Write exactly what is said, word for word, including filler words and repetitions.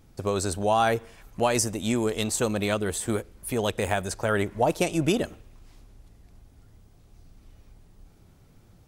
suppose is why, why is it that you and so many others who feel like they have this clarity, why can't you beat him?